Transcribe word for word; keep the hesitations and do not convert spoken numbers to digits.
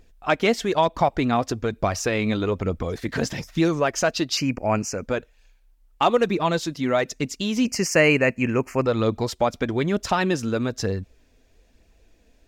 I guess we are copping out a bit by saying a little bit of both because that feels like such a cheap answer. But I'm going to be honest with you, right? It's easy to say that you look for the local spots, but when your time is limited,